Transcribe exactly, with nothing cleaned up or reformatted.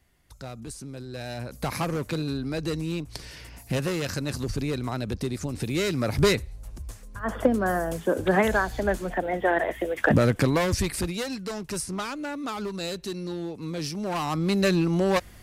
باسم التحرك المدني هذايا خلينا ناخذوا فريال معنا بالتليفون. فريال مرحبا. عسلامة زهيرة، عسلامة متابعين جوهر اف ام الكل. بارك الله فيك فريال. دونك سمعنا معلومات انه مجموعة من المو